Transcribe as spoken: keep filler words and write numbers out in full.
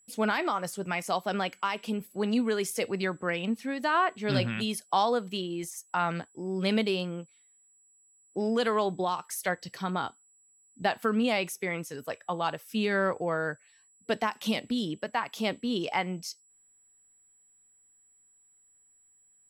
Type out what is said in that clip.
when I'm honest with myself, I'm like, I can, when you really sit with your brain through that, you're mm-hmm. like these, all of these um, limiting literal blocks start to come up. That for me, I experience it as like a lot of fear or, but that can't be, but that can't be. And